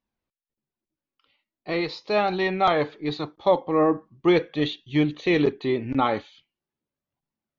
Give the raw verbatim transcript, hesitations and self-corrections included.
A Stanley knife is a popular British utility knife.